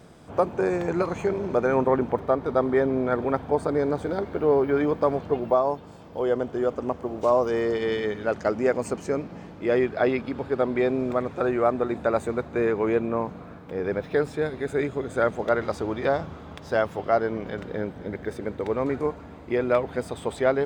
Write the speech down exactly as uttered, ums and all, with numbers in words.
La región va a tener un rol importante también en algunas cosas a nivel nacional, pero yo digo, estamos preocupados, obviamente yo voy a estar más preocupado de la alcaldía de Concepción, y hay, hay equipos que también van a estar ayudando a la instalación de este gobierno eh, de emergencia, que se dijo que se va a enfocar en la seguridad, se va a enfocar en, en, en el crecimiento económico y en las urgencias sociales.